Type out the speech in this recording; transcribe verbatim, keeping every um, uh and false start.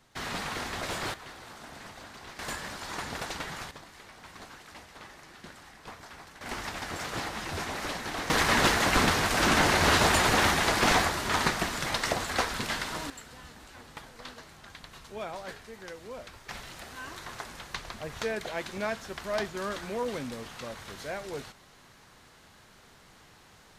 Well, I figured it would. Huh? I said I'm not surprised there aren't more windows busted. That was